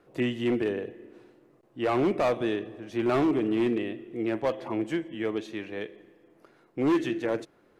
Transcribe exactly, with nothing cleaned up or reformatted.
대인배 양답의 리랑의 년에 내버 창주 여버시래 무지자